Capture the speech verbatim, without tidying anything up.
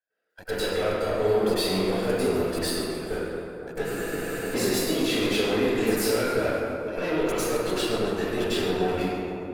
Хотя правда, он вовсе не походил на преступника. Это безостенчивый человек лет сорока, по его простодушному, доверчивому виду.